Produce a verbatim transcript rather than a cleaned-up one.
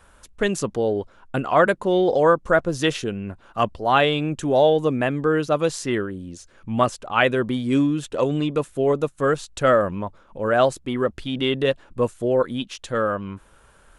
principle, an article or a preposition applying to all the members of a series must either be used only before the first term or else be repeated before each term.